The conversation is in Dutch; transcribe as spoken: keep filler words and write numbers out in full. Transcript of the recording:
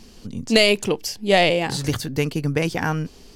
niet. Nee, klopt. Ja, ja, ja. Dus het ligt denk ik een beetje aan